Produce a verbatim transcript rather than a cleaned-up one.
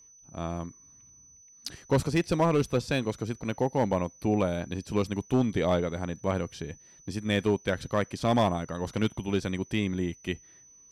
Ää, koska sitten se mahdollistaisi sen, koska sitten kun ne kokoonpanot tulee, niin sitten sulla olisi niinku tunti aika tehdä niitä vaihdoksia, niin sitten ne ei tule tiedätkö, kaikki samaan aikaan, koska nyt kun tuli se niinku team leakki,